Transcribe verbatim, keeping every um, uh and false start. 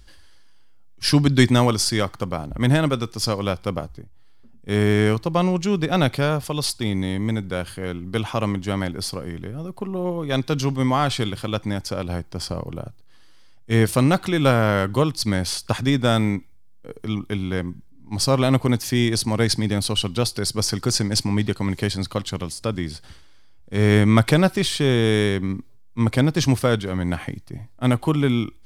شو بده يتناول السياق تبعنا. من هنا بدأت التساؤلات تبعتي. إيه وطبعا وجودي أنا كفلسطيني من الداخل بالحرم الجامعي الإسرائيلي هذا كله يعني تجربة معاشة اللي خلتني أتسأل هاي التساؤلات. إيه فالنقل لجولدسميث تحديدا المسار اللي أنا كنت فيه اسمه ريس ميديا اند سوشيال جاستس بس القسم اسمه ميديا كوميونيكيشنز كولتشرال ستاديز. ما كانتش ما كانتش مفاجأة من ناحيتي. أنا كل